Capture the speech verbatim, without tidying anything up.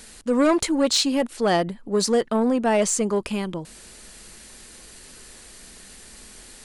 The room to which she had fled was lit only by a single candle.